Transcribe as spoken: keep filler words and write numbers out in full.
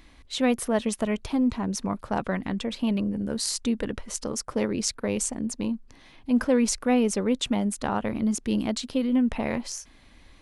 She writes letters that are ten times more clever and entertaining than those stupid epistles Clarice Gray sends me. And Clarice Gray is a rich man's daughter and is being educated in Paris.